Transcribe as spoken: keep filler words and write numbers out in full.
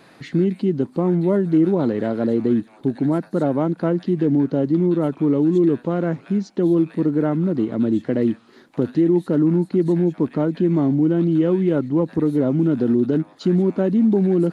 کشمیر کې د پام وړ ډیروالی راغلی دی. حکومت پر روان کال کې د معتادینو راټولولو لپاره هیڅ ډول پروګرام نه دی عملي کړی. په تیرو کلونو کې به مو په کال کې معمولا یو یا دوه پروګرامونه درلودل چې معتادین به مو له